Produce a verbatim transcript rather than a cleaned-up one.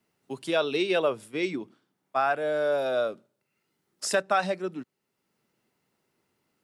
Porque a lei ela veio para setar a regra do jogo.